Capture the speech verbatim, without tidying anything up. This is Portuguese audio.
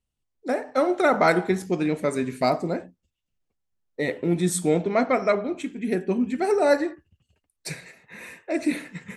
né? É um trabalho que eles poderiam fazer de fato, né? É um desconto, mas para dar algum tipo de retorno de verdade. É,